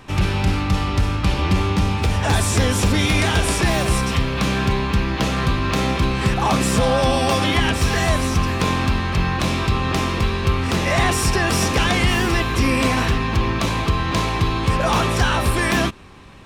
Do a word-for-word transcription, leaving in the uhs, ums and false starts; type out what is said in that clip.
Assist, we assist. On soul, we assist. Ist es geil mit dir? Und dafür